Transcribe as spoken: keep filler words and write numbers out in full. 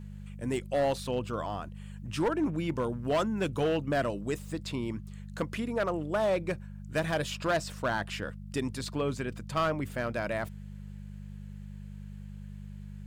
and they all soldier on. Jordan Weber won the gold medal with the team, competing on a leg that had a stress fracture. Didn't disclose it at the time. We found out after.